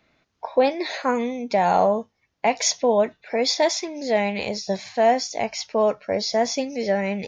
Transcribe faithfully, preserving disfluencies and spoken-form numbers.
Qinhuangdao Export Processing Zone is the first export processing zone